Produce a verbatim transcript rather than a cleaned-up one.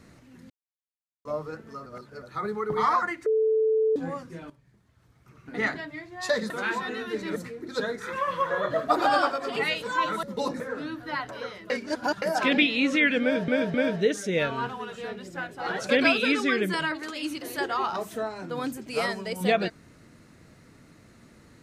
Love it, love it, love it. How many more do we have? I already one. Yeah. Chase. Chase. Hey, move that in. It's gonna be easier to move, move, move this in. No, I don't want to do it. Just time It's gonna be easier to. Those are the ones that are really easy to set off. I'll try. The ones at the end. They said. Yeah, but